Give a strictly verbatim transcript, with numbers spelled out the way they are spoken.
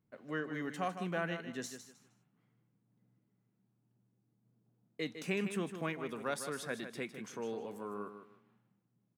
We're, we were talking about it and just... It came to a point where the wrestlers had to take control over